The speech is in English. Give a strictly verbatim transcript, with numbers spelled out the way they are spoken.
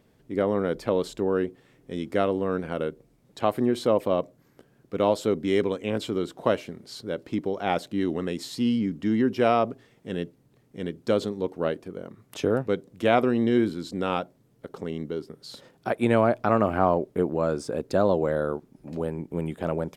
You got to learn how to tell a story, and you got to learn how to toughen yourself up, but also be able to answer those questions that people ask you when they see you do your job and it and it doesn't look right to them. Sure. But gathering news is not a clean business. Uh, you know, I, I don't know how it was at Delaware when when you kind of went